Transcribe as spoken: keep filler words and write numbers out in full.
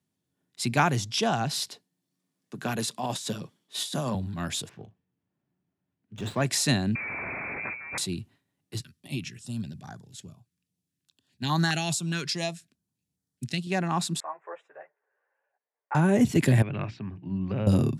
See, God is just, but God is also so merciful. Just like sin, see, is a major theme in the Bible as well. Now, on that awesome note, Trev, you think you got an awesome song for us today? I think I have an awesome love